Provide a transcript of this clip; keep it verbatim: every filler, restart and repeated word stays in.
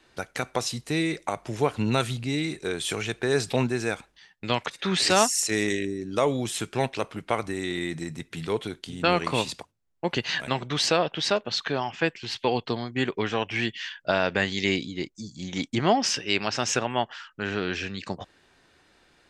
La capacité à pouvoir naviguer euh, sur G P S dans le désert. Donc tout Et ça, c'est là où se plantent la plupart des, des, des pilotes qui ne d'accord. réussissent pas. Ok, Ouais. donc d'où ça, tout ça parce que en fait le sport automobile aujourd'hui, euh, ben il est, il est, il est immense et moi sincèrement je, je n'y comprends